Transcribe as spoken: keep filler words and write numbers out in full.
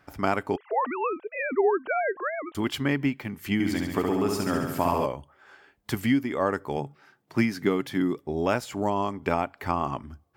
mathematical formulas and or diagrams, which may be confusing for the listener to follow. To view the article, please go to less wrong dot com.